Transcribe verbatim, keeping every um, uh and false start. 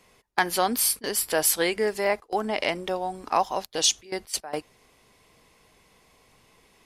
Ansonsten ist das Regelwerk ohne Änderungen auch auf das Spiel zwei.